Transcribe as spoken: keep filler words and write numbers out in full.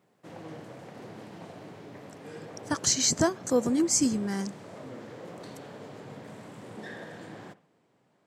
Taqcict-a tuḍen i usegman.